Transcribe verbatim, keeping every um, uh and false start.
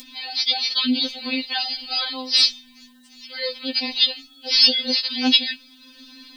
Access under forty thousand bottles. For protection, a service to enter.